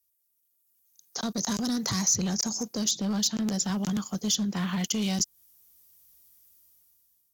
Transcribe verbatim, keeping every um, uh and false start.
تا بتوانند تحصیلات خوب داشته باشند و زبان خودشون در هر جایی از